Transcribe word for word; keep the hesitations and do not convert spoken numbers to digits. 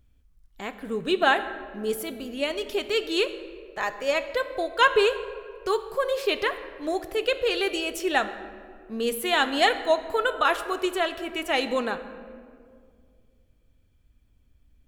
এক রবিবার মেসে বিরিয়ানি খেতে গিয়ে তাতে একটা পোকা পেয়ে তক্ষুনি সেটা মুখ থেকে ফেলে দিয়েছিলাম। মেসে আমি আর কক্ষনো বাসমতি চাল খেতে চাইবো না।